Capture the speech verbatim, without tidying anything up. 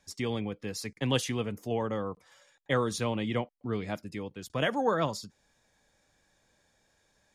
dealing with this. Unless you live in Florida or Arizona, you don't really have to deal with this. But everywhere else,